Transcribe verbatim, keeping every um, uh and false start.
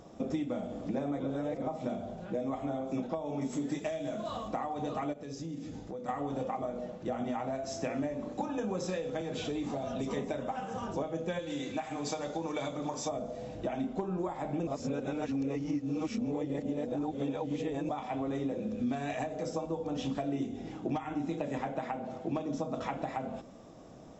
طيبة لا مجال غفلة، لأنه احنا نقاوم الفتئالة تعودت على تزييف وتعودت على يعني على استعمال كل الوسائل غير الشريفة لكي تربح، وبالتالي نحن سنكون لها بالمرصاد. يعني كل واحد من أصلنا نجيد نشم ويجينا أو بشيء باحا وليلا، ما هيك الصندوق مانيش مخليه، وما عندي ثقة في حتى حد، وماني مصدق حتى حد.